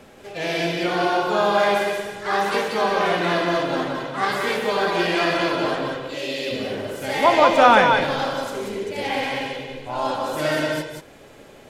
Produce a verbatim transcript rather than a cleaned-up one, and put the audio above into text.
And your voice, as before another one, as before the other one, he will say, one more time.